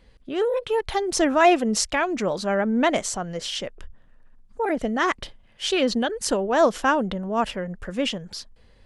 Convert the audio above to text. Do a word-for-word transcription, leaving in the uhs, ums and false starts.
You and your ten surviving scoundrels are a menace on this ship. More than that, she is none so well found in water and provisions.